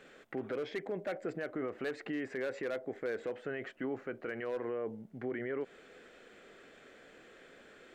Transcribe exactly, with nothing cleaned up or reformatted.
Поддържаш ли контакт с някой в Левски? Сега Сираков е собственик, Стоилов е треньор, Боримиров.